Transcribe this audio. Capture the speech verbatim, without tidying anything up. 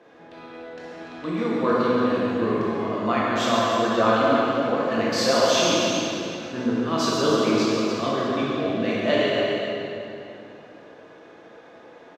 When you're working in a group on a Microsoft Word document or an Excel sheet, then the possibilities of other people may edit